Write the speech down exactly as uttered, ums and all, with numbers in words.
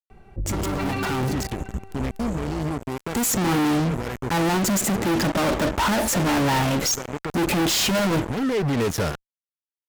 This morning, I want us to think about the parts of our lives we can share with